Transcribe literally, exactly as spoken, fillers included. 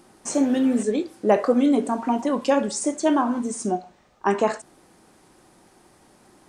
Ancienne menuiserie, la commune est implantée au cœur du septième arrondissement, un quartier